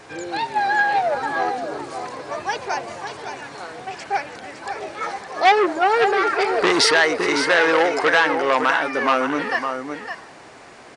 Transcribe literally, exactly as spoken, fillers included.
Bit shaky, it's a very awkward angle I'm at at the moment.